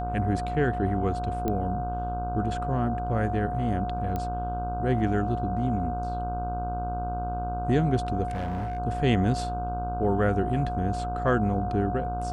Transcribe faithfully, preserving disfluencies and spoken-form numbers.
and whose character he was to form, were described by their aunt as regular little demons. The youngest of the family, the famous, or rather infamous, Cardinal de Retz,